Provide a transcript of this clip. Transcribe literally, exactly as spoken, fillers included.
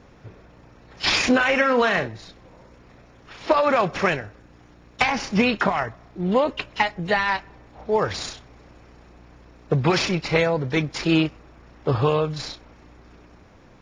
Snyder lens, photo printer, S D card. Look at that horse. The bushy tail, the big teeth, the hooves.